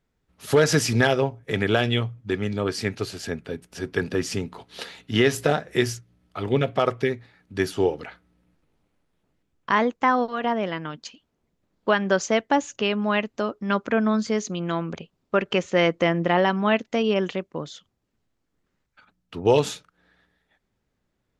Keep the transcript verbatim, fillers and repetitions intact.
Fue asesinado en el año de mil novecientos setenta y cinco. Y esta es alguna parte de su obra. Alta hora de la noche. Cuando sepas que he muerto, no pronuncies mi nombre, porque se detendrá la muerte y el reposo. Tu voz